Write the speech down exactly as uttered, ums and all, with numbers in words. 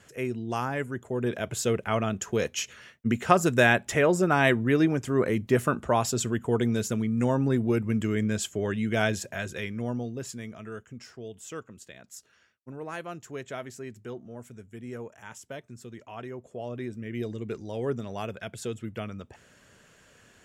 a live recorded episode out on Twitch. And because of that, Tails and I really went through a different process of recording this than we normally would when doing this for you guys as a normal listening under a controlled circumstance. When we're live on Twitch, obviously it's built more for the video aspect, and so the audio quality is maybe a little bit lower than a lot of episodes we've done in the past.